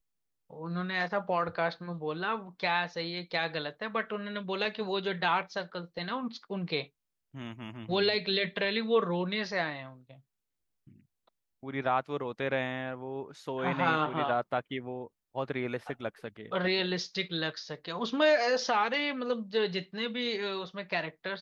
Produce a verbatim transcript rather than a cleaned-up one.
उन्होंने ऐसा पॉडकास्ट में बोला, वो क्या सही है क्या गलत है, बट उन्होंने बोला कि वो जो डार्क सर्कल्स थे ना उन, उनके, हम्म हम्म हम्म वो हम्म। लाइक लिटरली वो रोने से आए हैं उनके। हम्म। पूरी रात वो रोते रहे हैं, वो सोए नहीं हाँ पूरी हाँ, रात ताकि वो बहुत रियलिस्टिक लग सके। रियलिस्टिक लग सके उसमें। अ, सारे मतलब जो जितने भी अ, उसमें कैरेक्टर्स